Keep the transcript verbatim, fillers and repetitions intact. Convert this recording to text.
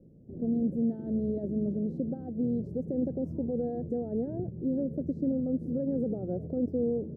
pomiędzy nami, razem możemy się bawić, dostajemy taką swobodę działania i że faktycznie mamy przyzwolenie na zabawę. W końcu